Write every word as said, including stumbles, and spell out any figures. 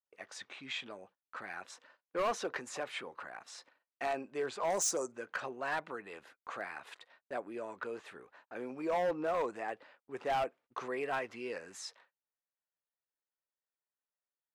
executional crafts. There are also conceptual crafts. And there's also the collaborative craft that we all go through. I mean, we all know that without great ideas,